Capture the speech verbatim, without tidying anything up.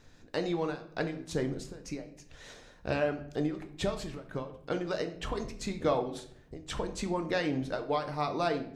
Anyone, any team that's thirty-eight. Um, and you look at Chelsea's record, only letting twenty-two goals in twenty-one games at White Hart Lane.